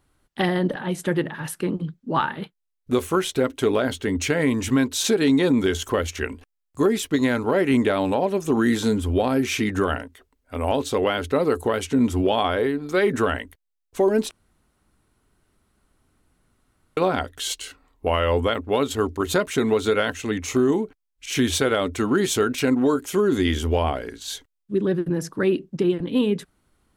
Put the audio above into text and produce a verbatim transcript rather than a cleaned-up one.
And I started asking why. The first step to lasting change meant sitting in this question. Grace began writing down all of the reasons why she drank, and also asked other questions why they drank. For instance, relaxed. While that was her perception, was it actually true? She set out to research and work through these whys. We live in this great day and age